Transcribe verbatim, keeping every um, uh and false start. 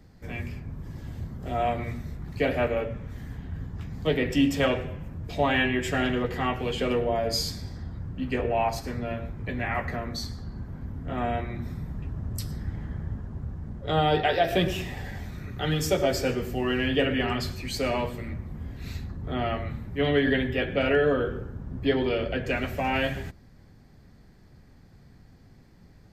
I think um, you gotta have a like a detailed plan you're trying to accomplish. Otherwise, you get lost in the in the outcomes. Um, uh, I, I think, I mean, stuff I've said before. You know, you got to be honest with yourself, and um, the only way you're going to get better or be able to identify